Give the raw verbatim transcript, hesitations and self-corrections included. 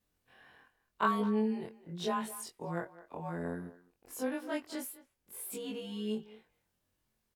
unjust or or sort of like just seedy